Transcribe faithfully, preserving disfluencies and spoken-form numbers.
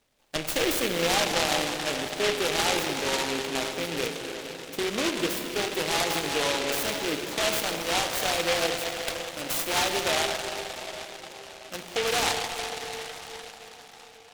I'm tracing the outline of the filter housing door with my finger. To remove the filter housing door, we simply press on the outside edge and slide it up and pull it out.